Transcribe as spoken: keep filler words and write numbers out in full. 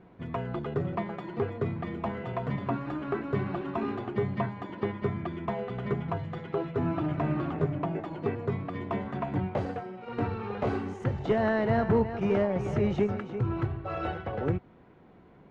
سجان ابوك يا سجن